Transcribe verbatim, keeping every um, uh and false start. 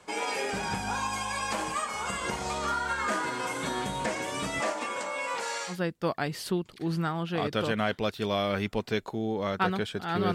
Naozaj to aj súd uznal, že a je to... A tá žena aj platila hypotéku a ano, také všetky ano, veci.